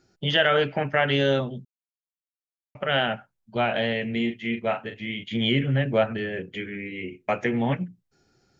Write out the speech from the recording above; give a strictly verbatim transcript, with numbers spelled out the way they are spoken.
Em geral, eu compraria para meio de guarda de dinheiro, né? Guarda de patrimônio.